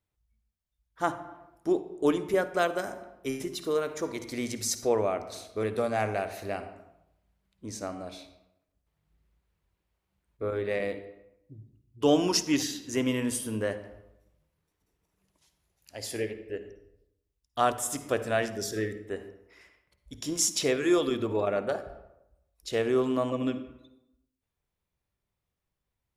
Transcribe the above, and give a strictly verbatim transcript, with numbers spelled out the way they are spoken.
Ha, bu olimpiyatlarda estetik olarak çok etkileyici bir spor vardır. Böyle dönerler filan insanlar. Böyle donmuş bir zeminin üstünde. Ay, süre bitti. Artistik patinaj da süre bitti. İkincisi çevre yoluydu bu arada. Çevre yolunun anlamını